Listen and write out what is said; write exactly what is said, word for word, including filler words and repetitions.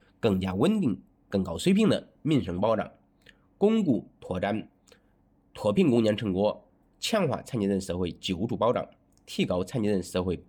更加稳定、更高水平的民生保障，巩固拓展脱贫攻坚成果，强化残疾人社会救助保障，提高残疾人社会